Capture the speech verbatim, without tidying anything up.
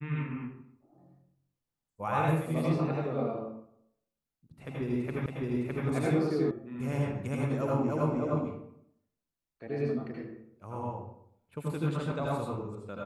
امم. وعارف في خلاص انا كده. بتحب بتحب بتحب بتحب بحب لوسيو. لوسيو. جامد جامد قوي قوي قوي. كاريزما كده. اه. شفت المشهد بتاعه في